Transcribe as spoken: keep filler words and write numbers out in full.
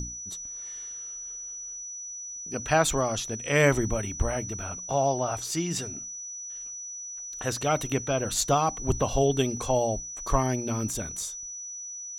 The pass rush that everybody bragged about all off season has got to get better. Stop with the holding call crying nonsense.